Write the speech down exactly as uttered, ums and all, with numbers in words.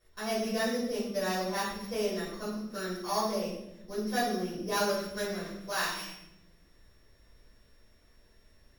I had begun to think that I would have to stay in that clump of ferns all day, when suddenly Yowler sprang like a flash.